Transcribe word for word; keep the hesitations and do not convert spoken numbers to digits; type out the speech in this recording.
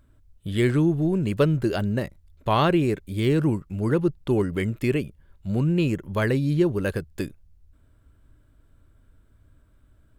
எழூஉ நிவந்துஅன்ன பாரேர் ஏறுழ் முழவுத்தோள் வெண்திரை முந்நீர் வளைஇய உலகத்து